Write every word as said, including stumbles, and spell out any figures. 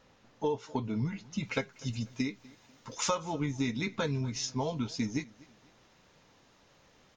offre de multiples activités pour favoriser l'épanouissement de ses étudiants.